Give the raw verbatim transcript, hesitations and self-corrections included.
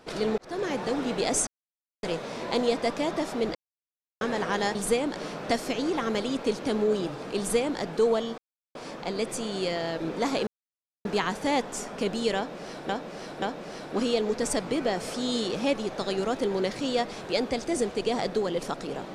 للمجتمع الدولي بأسره أن يتكاتف من العمل على إلزام تفعيل عملية التمويل، إلزام الدول التي لها انبعاثات كبيرة وهي المتسببة في هذه التغيرات المناخية بأن تلتزم تجاه الدول الفقيرة.